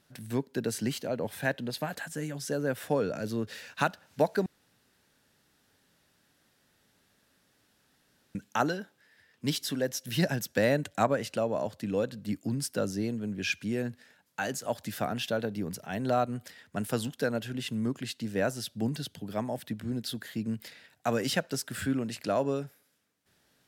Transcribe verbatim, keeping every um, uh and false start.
wirkte das Licht halt auch fett und das war tatsächlich auch sehr, sehr voll. Also hat Bock gemacht. Alle, nicht zuletzt wir als Band, aber ich glaube auch die Leute, die uns da sehen, wenn wir spielen, als auch die Veranstalter, die uns einladen. Man versucht da natürlich ein möglichst diverses, buntes Programm auf die Bühne zu kriegen. Aber ich habe das Gefühl und ich glaube,